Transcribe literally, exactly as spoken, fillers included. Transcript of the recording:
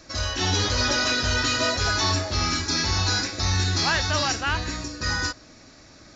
Vai, esta guarda.